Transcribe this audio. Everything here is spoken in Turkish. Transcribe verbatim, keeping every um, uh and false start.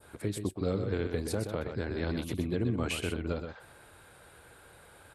Facebook'la e, benzer tarihlerde, yani iki binlerin başlarında